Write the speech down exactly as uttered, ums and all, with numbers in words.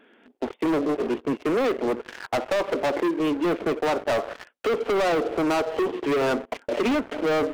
по всему городу снесены, это вот остался последний единственный квартал. То ссылаются на отсутствие средств,